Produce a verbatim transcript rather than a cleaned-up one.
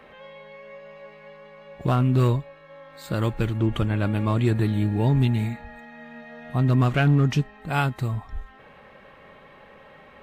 Quando sarò perduto nella memoria degli uomini, quando m'avranno gettato